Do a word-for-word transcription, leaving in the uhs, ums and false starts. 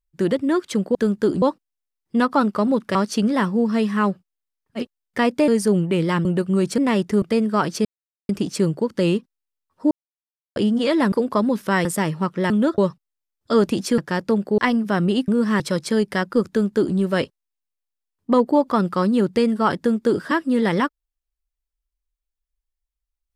từ đất nước Trung Quốc tương tự Quốc. Nó còn có một cái đó chính là Hu Hay Hao. Cái tên dùng để làm được người chất này thường tên gọi trên thị trường quốc tế. Hu ý nghĩa là cũng có một vài giải hoặc là nước của. Ở thị trường cá tôm cua, Anh và Mỹ ngư hà trò chơi cá cược tương tự như vậy. Bầu cua còn có nhiều tên gọi tương tự khác như là lắc,